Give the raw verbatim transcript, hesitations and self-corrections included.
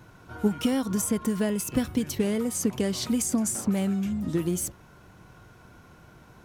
Au cœur de cette valse perpétuelle se cache l'essence même de l'esprit.